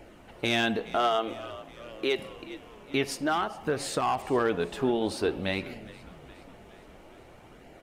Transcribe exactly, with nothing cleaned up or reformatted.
And um, it, it's not the software, the tools that make